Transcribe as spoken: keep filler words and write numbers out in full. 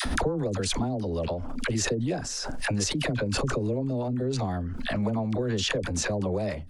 Poor brother smiled a little, but he said yes, and the sea captain took the little mill under his arm and went on board his ship and sailed away.